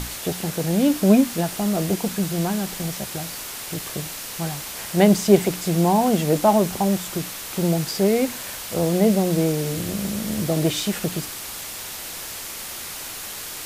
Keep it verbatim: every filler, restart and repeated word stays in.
gestion économique, oui, la femme a beaucoup plus de mal à trouver sa place, je trouve. Voilà. Même si effectivement, et je ne vais pas reprendre ce que tout le monde sait, on est dans des, dans des chiffres qui